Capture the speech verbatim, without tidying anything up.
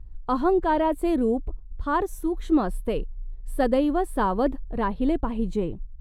अहंकाराचे रूप फार सूक्ष्म असते, सदैव सावध राहिले पाहिजे.